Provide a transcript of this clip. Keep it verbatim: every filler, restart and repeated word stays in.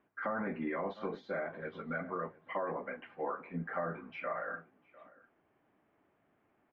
Carnegie also sat as a Member of Parliament for Kincardineshire.